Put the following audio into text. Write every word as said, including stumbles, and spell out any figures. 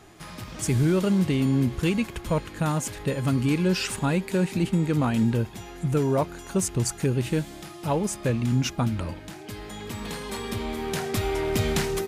Sie hören den Predigt-Podcast der evangelisch-freikirchlichen Gemeinde The Rock Christuskirche aus Berlin-Spandau.